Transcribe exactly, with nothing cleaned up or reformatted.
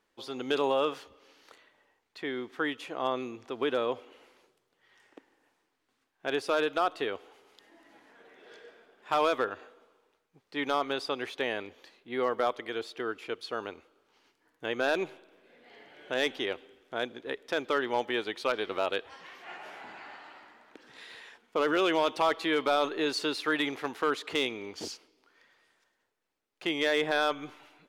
in the middle of to preach on the widow, I decided not to. However, do not misunderstand. You are about to get a stewardship sermon. Amen? Amen. Thank you. ten thirty won't be as excited about it. What I really want to talk to you about is this reading from First Kings. King Ahab